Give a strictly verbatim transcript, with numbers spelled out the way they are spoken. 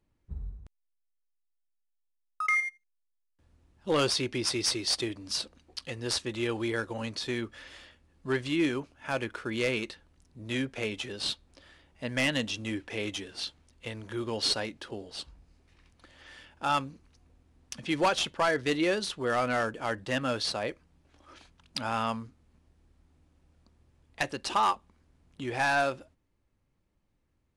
Hello C P C C students. In this video we are going to review how to create new pages and manage new pages in Google Site Tools. Um, if you've watched the prior videos, we're on our, our demo site. Um, at the top you have